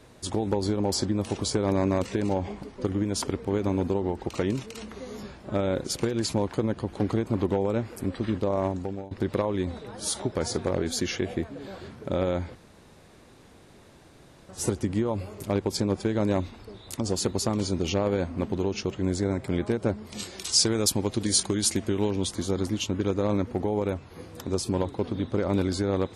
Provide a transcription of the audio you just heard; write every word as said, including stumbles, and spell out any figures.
Zgodba oziroma vsebina fokusirana na temo trgovine s prepovedano drogo kokain. Sprejeli smo kar nekaj konkretne dogovore in tudi, da bomo pripravili skupaj, se pravi vsi šefi, strategijo ali oceno tveganja za vse posamezne države na področju organizirane kriminalitete. Seveda smo pa tudi izkoristili priložnosti za različne bilateralne pogovore, da smo lahko tudi preanalizirali